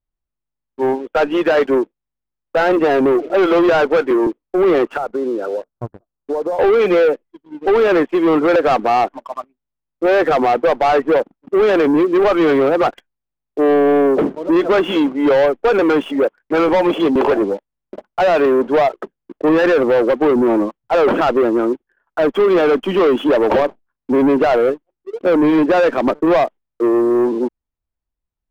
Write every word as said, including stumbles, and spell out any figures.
ဟိုစာကြီးတိုက်တို့တန်းကြံတို့အဲ့လိုလုံးရကွက်တွေကိုဥယျာဉ်ချပေးနေရပေါ့ဟုတ်ကဲ့ဟိုတော့ဥယျာဉ်နဲ့ဥယျာဉ်နဲ့စီပြုံထွဲတဲ့ခါမှာထွဲတဲ့ခါမှာတော့ဘာပြောဥယျာဉ်နဲ့မြို့ဝပြုံရုံအဲ့မှာဟိုဒီကွက်ရှိပြီးတော့ကွက်နမရှိရနမပေါမရှိမြေကွက်တွေပေါ့အဲ့ဒါတွေကိုသူကကိုရတဲ့ဘောဝက်ပွင့်မျိုးနော်အဲ့လိုချပေးရအောင်အဲ့ချိုးနေရတော့ကျူးကျော်ရရှိရပါဘောနေနေကြတယ်အဲ့နေနေကြတဲ့ခါမှာသူကဟို